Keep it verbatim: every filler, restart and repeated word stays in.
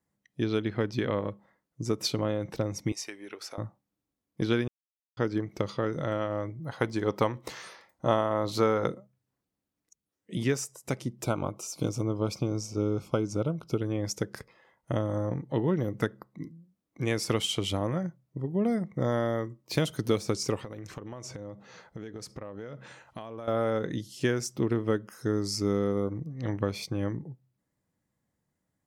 jeżeli chodzi o zatrzymanie transmisji wirusa. Jeżeli nie chodzi, to chodzi o to, że jest taki temat związany właśnie z Pfizerem, który nie jest tak ogólnie, tak nie jest rozszerzany w ogóle. Ciężko dostać trochę na informacje w jego sprawie, ale jest urywek z właśnie